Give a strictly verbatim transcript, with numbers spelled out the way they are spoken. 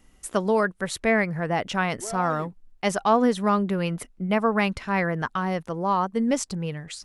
the Lord for sparing her that giant sorrow, as all his wrongdoings never ranked higher in the eye of the law than misdemeanors.